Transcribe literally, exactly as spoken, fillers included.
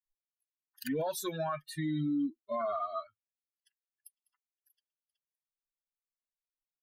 You also want to uh,